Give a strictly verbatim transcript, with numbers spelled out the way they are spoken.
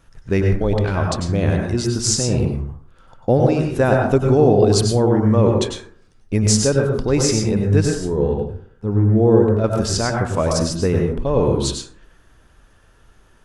They point out to man is the same, only that the goal is more remote. Instead of placing in this world the reward of the sacrifices they impose,